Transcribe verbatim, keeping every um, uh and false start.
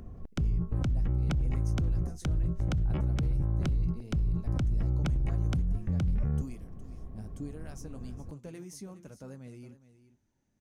eh, pues la, el éxito de las canciones a través de eh, la cantidad de comentarios que tenga en Twitter. Uh, Twitter hace lo mismo con televisión, trata de medir